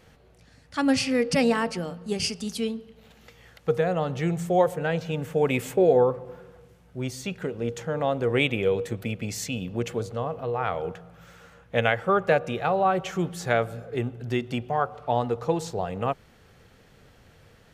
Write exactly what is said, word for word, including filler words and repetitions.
他们是镇压者，也是敌军。But then on June fourth, nineteen forty-four, we secretly turned on the radio to B B C, which was not allowed. And I heard that the Allied troops have in, de- debarked on the coastline. Not